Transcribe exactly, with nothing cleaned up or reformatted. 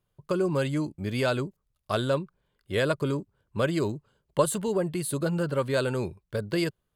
మొక్కలు మరియు మిరియాలు, అల్లం, ఏలకులు మరియు పసుపు వంటి సుగంధ ద్రవ్యాలను పెద్ద ఎత్తున